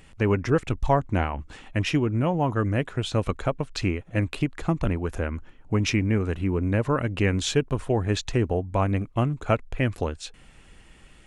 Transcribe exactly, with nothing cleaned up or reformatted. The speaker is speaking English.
They would drift apart now, and she would no longer make herself a cup of tea and keep company with him when she knew that he would never again sit before his table binding uncut pamphlets.